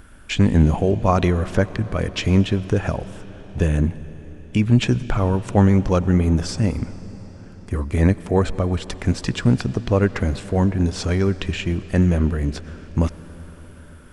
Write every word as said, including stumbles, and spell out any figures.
in the whole body are affected by a change of the health, then, even should the power of forming blood remain the same, the organic force by which the constituents of the blood are transformed into cellular tissue and membranes must